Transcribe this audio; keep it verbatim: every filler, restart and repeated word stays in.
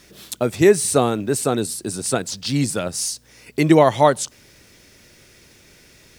of his Son, this Son is, is a Son, it's Jesus, into our hearts.